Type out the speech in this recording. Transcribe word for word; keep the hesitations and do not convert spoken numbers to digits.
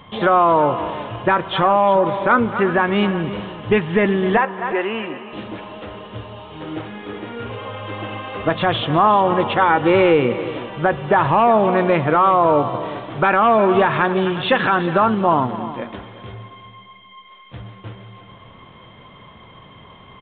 را در چهار سمت زمین به ذلت گریست و چشمان کعبه و دهان محراب برای همیشه خندان ماند.